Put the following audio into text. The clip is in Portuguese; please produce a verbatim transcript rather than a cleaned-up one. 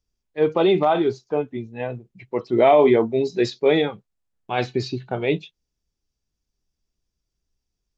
Eu parei em vários campings, né, de Portugal e alguns da Espanha, mais especificamente.